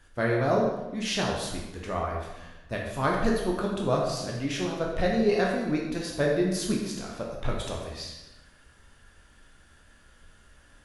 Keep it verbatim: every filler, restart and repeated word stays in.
Very well, you shall sweep the drive. Then fivepence will come to us, and you shall have a penny every week to spend in sweet stuff at the post office.